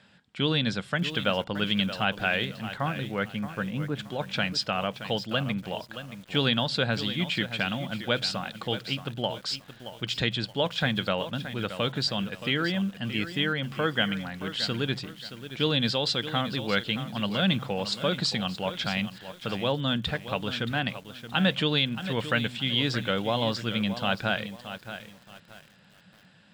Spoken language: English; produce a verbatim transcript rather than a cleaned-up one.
Julian is a French Julian developer, a French living, developer in living in Taipei and currently working for an English blockchain startup called LendingBlock. Julian also has a YouTube channel and website called Eat the Blocks, which teaches blockchain development with a focus on Ethereum and the Ethereum programming language Solidity. Julian is also currently working on a learning course focusing on blockchain for the well-known tech publisher Manning. I met Julian through a friend a few years ago while I was living in Taipei.